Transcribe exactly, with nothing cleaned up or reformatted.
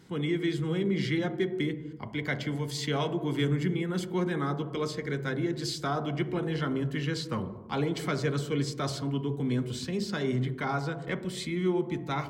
disponíveis no M G A P P, aplicativo oficial do Governo de Minas, coordenado pela Secretaria de Estado de Planejamento e Gestão. Além de fazer a solicitação do documento sem sair de casa, é possível optar